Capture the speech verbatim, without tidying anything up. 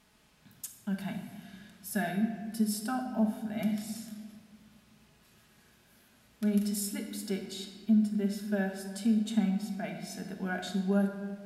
Okay, so to start off this, we need to slip stitch into this first two chain space so that we're actually working